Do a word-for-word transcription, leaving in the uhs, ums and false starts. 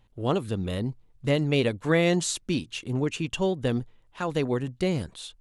One of the men then made a grand speech in which he told them how they were to dance.